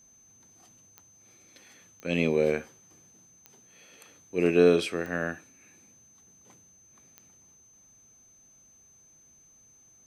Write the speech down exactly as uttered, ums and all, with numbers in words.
But anyway, what it is right here.